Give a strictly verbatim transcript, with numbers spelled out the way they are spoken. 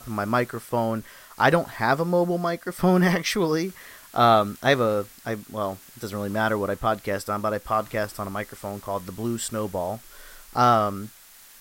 my microphone. I don't have a mobile microphone, actually. Um, I have a, I well, it doesn't really matter what I podcast on, but I podcast on a microphone called the Blue Snowball. Um,